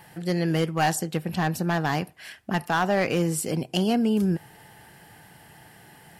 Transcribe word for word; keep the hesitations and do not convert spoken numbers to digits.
lived in the Midwest at different times in my life. My father is an A M E